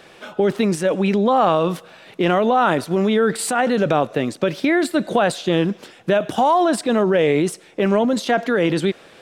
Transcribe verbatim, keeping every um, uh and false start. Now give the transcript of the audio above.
or things that we love in our lives, when we are excited about things. But here's the question that Paul is going to raise in Romans chapter eight as we